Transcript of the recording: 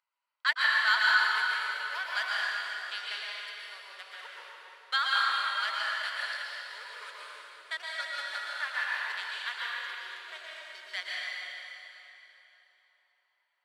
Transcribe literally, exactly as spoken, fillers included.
అతను బాబా తన సొంత సంస్థానాన్ని అతను